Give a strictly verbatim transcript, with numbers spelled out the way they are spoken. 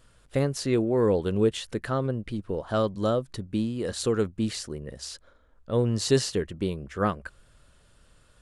Fancy a world in which the common people held love to be a sort of beastliness, own sister to being drunk.